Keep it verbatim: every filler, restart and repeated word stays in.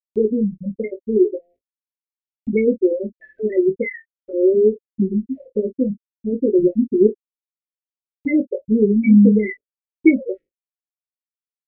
如果你们在自己的微博查了一下和您还有在现场操作的原图，它的本意应该是在这样